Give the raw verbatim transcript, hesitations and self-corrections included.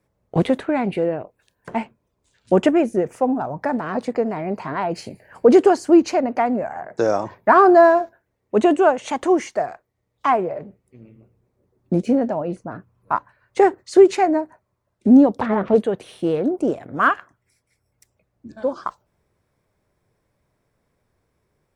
我就突然觉得，哎，我这辈子疯了，我干嘛要去跟男人谈爱情？我就做 Sweet Chan 的干女儿。对啊。然后呢，我就做 Shatouche 的爱人。你听得懂我意思吗？啊，就 Sweet Chan 呢，你有办法会做甜点吗？多好。